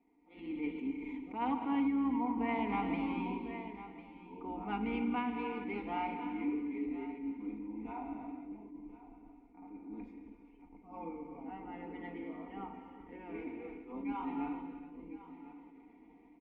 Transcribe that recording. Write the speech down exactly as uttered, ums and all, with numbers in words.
Parpaillou, mon bel ami, come mi mariderai. Oh, ma lo viene a vedere, no? No.